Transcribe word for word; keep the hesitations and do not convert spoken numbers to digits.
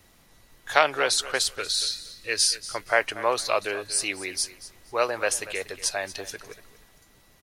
Chondrus crispus is, compared to most other seaweeds, well investigated scientifically.